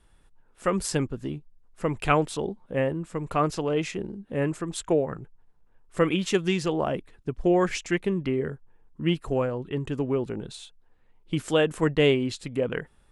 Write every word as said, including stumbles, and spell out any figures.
from sympathy, from counsel, and from consolation, and from scorn. From each of these alike, the poor stricken deer recoiled into the wilderness. He fled for days together,